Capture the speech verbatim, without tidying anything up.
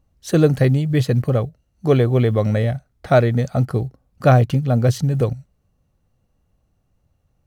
सोलोंथायनि बेसेनफोराव गले-गले बांनाया थारैनो आंखौ गाहायथिं लांगासिनो दं।